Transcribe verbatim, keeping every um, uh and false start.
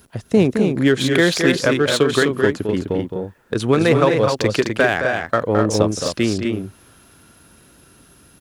I think, I think we are scarcely, scarcely ever so grateful, grateful to people, people as when they help us to get back our own self-esteem.